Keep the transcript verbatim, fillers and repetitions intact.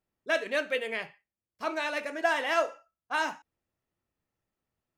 แล้วเดี๋ยวนี้มันเป็นยังไงทำงานอะไรกันไม่ได้แล้วฮะ